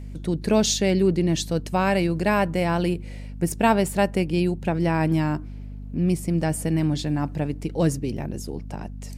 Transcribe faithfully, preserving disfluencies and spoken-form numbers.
Tu troše, ljudi nešto otvaraju, grade, ali bez prave strategije i upravljanja mislim da se ne može napraviti ozbiljan rezultat.